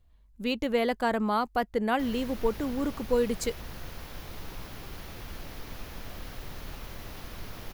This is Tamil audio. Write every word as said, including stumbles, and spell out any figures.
வீட்டு வேலைக்காரம்மா பத்து நாள் லீவு போட்டு ஊருக்கு போயிடுச்சு.